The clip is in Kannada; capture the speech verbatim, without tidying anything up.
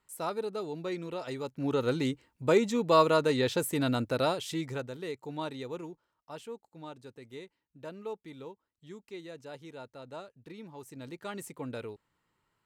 ಸಾವಿರದ ಒಂಬೈನೂರ ಐವತ್ಮೂರರಲ್ಲಿ, ಬೈಜೂ ಬಾವ್ರಾದ ಯಶಸ್ಸಿನ ನಂತರ ಶೀಘ್ರದಲ್ಲೇ ಕುಮಾರಿಯವರು ಅಶೋಕ್ ಕುಮಾರ್ ಜೊತೆಗೆ ಡನ್ಲೋಪಿಲೋ ಯುಕೆಯ ಜಾಹೀರಾತಾದ ಡ್ರೀಮ್ ಹೌಸಿನಲ್ಲಿ ಕಾಣಿಸಿಕೊಂಡರು.